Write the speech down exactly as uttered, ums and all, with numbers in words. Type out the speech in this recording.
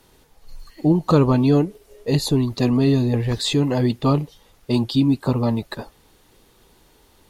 Un carbanión es un intermedio de reacción habitual en química orgánica.